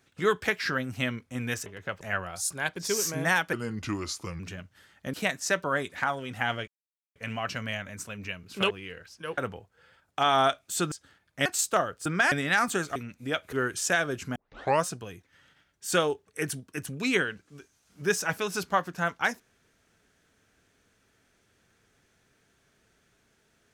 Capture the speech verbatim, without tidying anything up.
You're picturing him in this era. Snap into it, man. Snap it into a Slim Jim. And can't separate Halloween Havoc and Macho Man and Slim Jims for nope. all the years. Nope. Incredible. Uh, so this, and it starts. The match, and the announcers are the upcoming Savage match, possibly. So it's it's weird. This I feel this is perfect time. I